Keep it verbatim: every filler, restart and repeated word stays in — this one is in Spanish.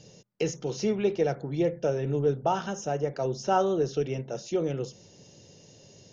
Es posible que la cubierta de nubes bajas haya causado desorientación en los